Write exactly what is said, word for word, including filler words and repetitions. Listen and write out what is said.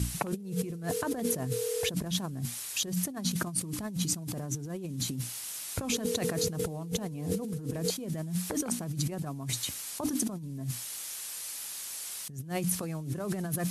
Po linii firmy A B C. Przepraszamy, wszyscy nasi konsultanci są teraz zajęci. Proszę czekać na połączenie lub wybrać jeden, by zostawić wiadomość. Oddzwonimy. Znajdź swoją drogę na zakupy.